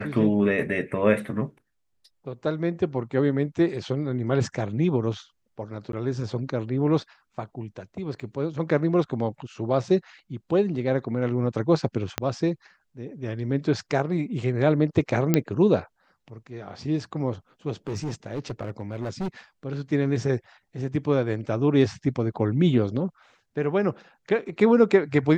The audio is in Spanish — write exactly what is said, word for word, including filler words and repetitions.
Ujú. tú de, de todo esto, ¿no? Totalmente, porque obviamente eh, son animales carnívoros, por naturaleza son carnívoros facultativos, que pueden, son carnívoros como su base y pueden llegar a comer alguna otra cosa, pero su base de, de alimento es carne y generalmente carne cruda, porque así es como su especie está hecha para comerla así, por eso tienen ese, ese tipo de dentadura y ese tipo de colmillos, ¿no? Pero bueno, qué, qué bueno que, que